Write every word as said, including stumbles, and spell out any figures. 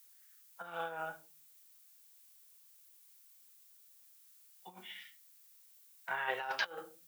เออตายแล้วเธอ